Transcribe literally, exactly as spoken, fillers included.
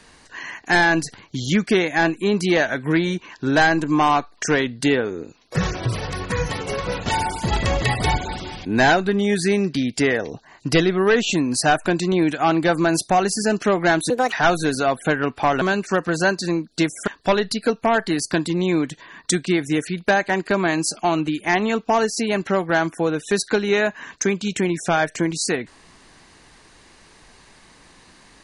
And U K and India agree landmark trade deal. Now the news in detail. Deliberations have continued on government's policies and programs in both houses of federal parliament. Representing different political parties continued to give their feedback and comments on the annual policy and program for the fiscal year twenty twenty-five twenty-six.